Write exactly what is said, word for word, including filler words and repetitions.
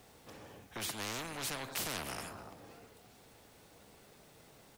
whose name was Elkanah.